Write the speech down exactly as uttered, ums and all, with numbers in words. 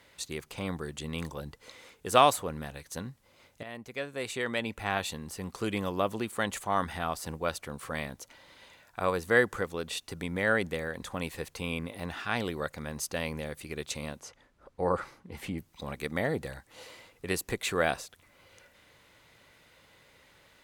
University of Cambridge in England, is also in medicine, and together they share many passions, including a lovely French farmhouse in western France. I was very privileged to be married there in twenty fifteen and highly recommend staying there if you get a chance, or if you want to get married there. It is picturesque.